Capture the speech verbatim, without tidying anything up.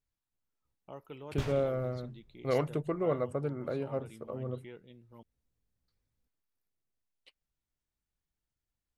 كده انا قلت كله ولا فاضل اي حرف او ولا